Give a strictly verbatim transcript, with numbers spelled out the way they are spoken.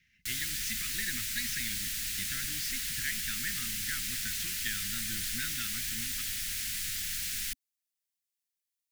Et il a aussi parlé de Martin Saint-Louis, qui est un dossier qui traîne quand même en longueur. Moi, j'étais sûr que dans deux semaines, avant que tout le monde